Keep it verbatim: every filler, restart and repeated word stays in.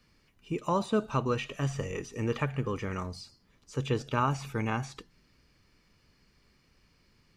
He also published essays in the technical journals, such as Das Vernunft.